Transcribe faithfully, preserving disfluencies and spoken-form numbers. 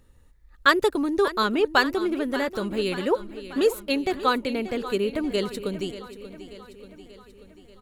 అంతకుముందు ఆమె పంతొమ్మిది వందల తొంభై ఏడులో మిస్ ఇంటర్ కాంటినెంటల్ కిరీటం గెలుచుకుంది.